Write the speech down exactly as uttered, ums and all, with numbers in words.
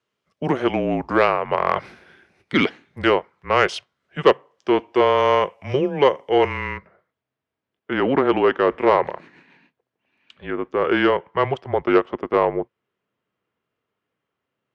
Urheiludraamaa. Kyllä. Joo, nice. Hyvä. Tota, mulla on... Ei oo urheilu eikä oo draamaa. Ja tota, ei oo... Mä en muista monta jaksoa tätä on, mut...